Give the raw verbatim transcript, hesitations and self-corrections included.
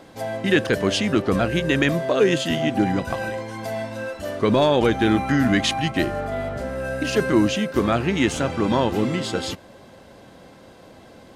Il est très possible que Marie n'ait même pas essayé de lui en parler. Comment aurait-elle pu lui expliquer? Il se peut aussi que Marie ait simplement remis sa